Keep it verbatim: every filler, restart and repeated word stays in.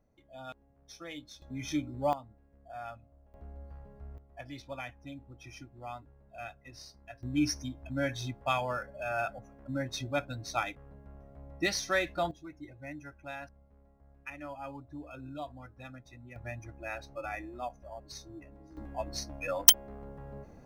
uh, trades you should run. Um, at least what I think what you should run uh, is at least the emergency power uh, of emergency weapon side. This trade comes with the Avenger class. I know I would do a lot more damage in the Avenger class, but I love the Odyssey and this is an Odyssey build.